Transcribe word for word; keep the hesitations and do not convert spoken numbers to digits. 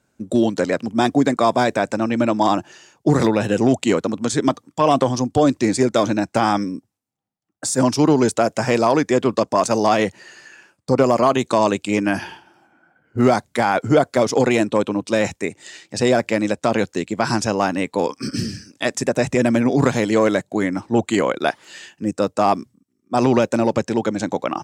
kuuntelijat, mutta mä en kuitenkaan väitä, että ne on nimenomaan urheilulehden lukijoita, mutta mä palaan tuohon sun pointtiin siltä osin, että se on surullista, että heillä oli tietyllä tapaa sellainen todella radikaalikin hyökkää, hyökkäysorientoitunut lehti, ja sen jälkeen niille tarjottiinkin vähän sellainen, että sitä tehtiin enemmän urheilijoille kuin lukijoille, niin tota, mä luulen, että ne lopetti lukemisen kokonaan.